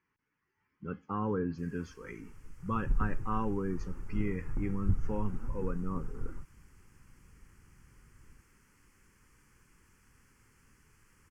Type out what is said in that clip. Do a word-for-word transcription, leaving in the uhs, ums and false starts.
Not always in this way, but I always appear in one form or another.